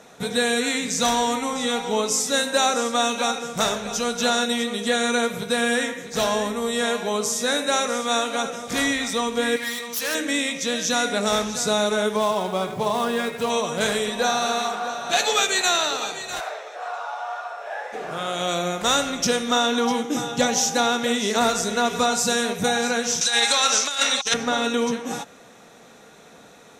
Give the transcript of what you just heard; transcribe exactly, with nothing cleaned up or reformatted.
بده ای زانوی قصه در بغل همچو جنین گرفته ای زانوی قصه در بغل خیز و ببین چه میکشد همسر بابک پای تو حیدر بگو ببینم من که ملول گشتمی از نفس فرشتگان من که ملول